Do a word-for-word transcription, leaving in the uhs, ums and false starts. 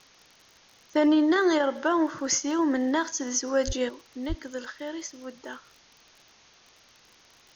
Taninna iṛebba ufus-iw mennaɣ-tt d zzwaǧ-iw, nekk d lxir i s-buddeɣ.